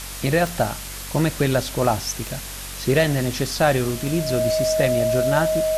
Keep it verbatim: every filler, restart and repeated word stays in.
In realtà, come quella scolastica, si rende necessario l'utilizzo di sistemi aggiornati